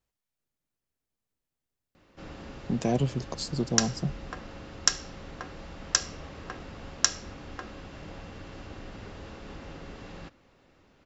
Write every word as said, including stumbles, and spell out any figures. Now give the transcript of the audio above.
انت عارف قصته طبعا صح؟